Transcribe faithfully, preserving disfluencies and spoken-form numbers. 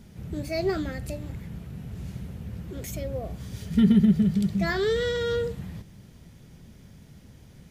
唔使羅馬精，唔使喎。咁